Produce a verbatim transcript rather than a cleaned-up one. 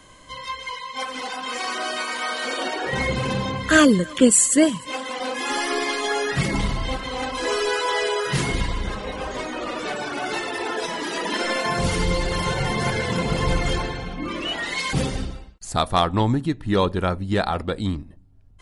القصه. سفرنامه پیاده‌روی اربعین،